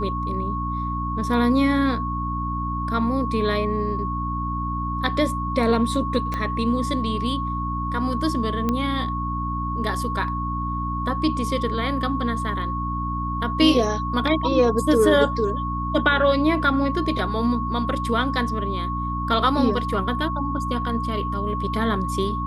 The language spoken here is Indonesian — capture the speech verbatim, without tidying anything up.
Meet ini. Masalahnya kamu di lain ada dalam sudut hatimu sendiri, kamu tuh sebenarnya nggak suka. Tapi di sudut lain kamu penasaran. Tapi Iya, makanya kamu iya betul, sese- betul. separuhnya kamu itu tidak mau mem- memperjuangkan sebenarnya. Kalau kamu mau Iya, memperjuangkan kan kamu pasti akan cari tahu lebih dalam sih.